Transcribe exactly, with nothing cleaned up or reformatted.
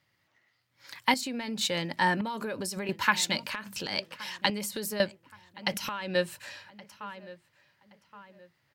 As you mentioned, uh, Margaret was a really passionate Catholic, and this was a a time of a time of a time of